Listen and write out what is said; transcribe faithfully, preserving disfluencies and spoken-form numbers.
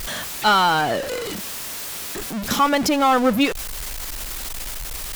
uh, commenting on review